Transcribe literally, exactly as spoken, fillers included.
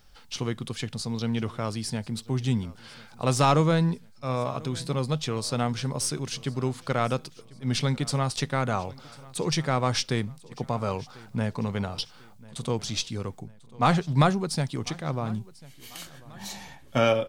Člověku to všechno samozřejmě dochází s nějakým zpožděním. Ale zároveň, a ty už si to naznačil, se nám všem asi určitě budou vkrádat myšlenky, co nás čeká dál. Co očekáváš ty, jako Pavel, ne jako novinář, co toho příštího roku? Máš, máš vůbec nějaké očekávání? Uh,